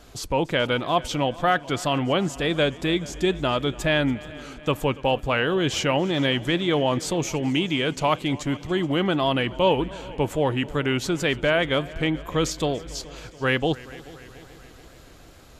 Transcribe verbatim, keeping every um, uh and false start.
spoke at an optional practice on Wednesday that Diggs did not attend. The football player is shown in a video on social media talking to three women on a boat before he produces a bag of pink crystals. Rabel